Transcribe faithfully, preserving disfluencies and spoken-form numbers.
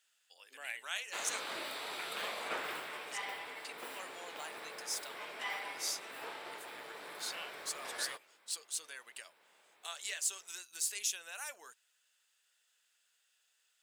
Right. Me, right? So, people are more likely to stumble upon this if so, so, so, so, so there we go. Uh, yeah, so the, the station that I work